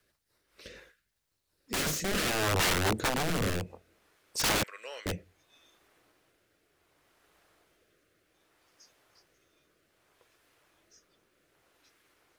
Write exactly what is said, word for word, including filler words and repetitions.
Esse eu nunca vi, não. Você lembra o nome?